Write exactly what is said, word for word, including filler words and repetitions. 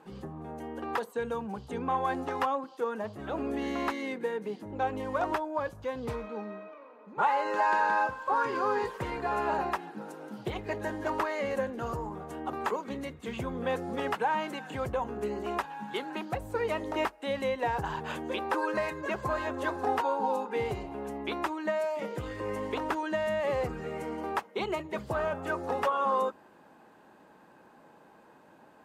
Solo mutima wandi wa utola. Tell me, baby, Gani, what can you do? My love for you is bigger, bigger than the way to know. I'm proving it to you, make me blind if you don't believe. Give me peso yande telela, bitule ndefo ya mchokubo ube. Bitule, bitule, ile ndefo ya mchokubo.